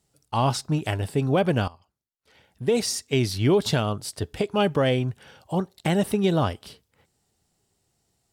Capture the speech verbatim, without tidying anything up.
Ask Me Anything webinar. This is your chance to pick my brain on anything you like.